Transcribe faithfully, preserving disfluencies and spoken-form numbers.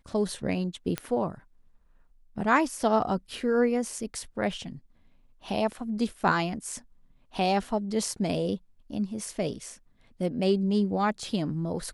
close range before, but I saw a curious expression, half of defiance, half of dismay in his face, that made me watch him most